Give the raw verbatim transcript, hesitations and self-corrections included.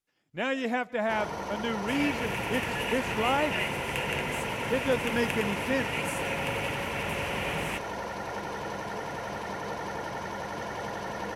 Now you have to have a new reason. It's, it's life. It doesn't make any sense.